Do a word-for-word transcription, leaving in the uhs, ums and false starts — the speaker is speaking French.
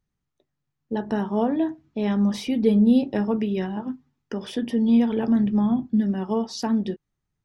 La parole est à Monsieur Denys Robiliard, pour soutenir l'amendement numéro cent deux.